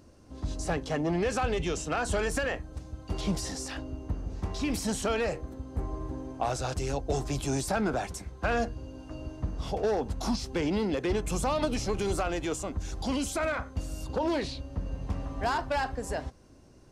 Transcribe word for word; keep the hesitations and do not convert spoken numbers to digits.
Sen kendini ne zannediyorsun ha? Söylesene. Kimsin sen? Kimsin söyle. Azade'ye o videoyu sen mi verdin? He? O kuş beyninle beni tuzağa mı düşürdüğünü zannediyorsun? Konuşsana. Konuş. Rahat bırak kızı.